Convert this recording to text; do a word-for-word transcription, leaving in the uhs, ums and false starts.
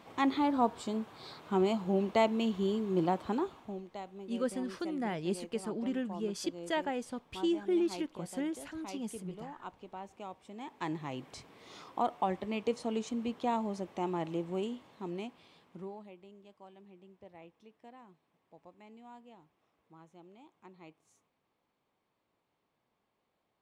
Unhide option हमें home tab में ही मिला था ना. होम टैब में 이것은 훗날 예수께서 우리를 위해 십자가에서 피 흘리실 것을 상징했습니다. आपके पास क्या ऑप्शन है? अनहाइड. और अल्टरनेटिव सॉल्यूशन भी क्या हो सकता है हमारे लिए? वही हमने रो हेडिंग या कॉलम हेडिंग पे राइट क्लिक करा, पॉपअप मेन्यू आ गया, वहाँ से हमने अनहाइड